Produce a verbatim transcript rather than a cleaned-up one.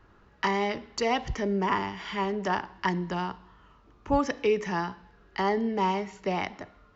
I dipped my hand and put it in my side.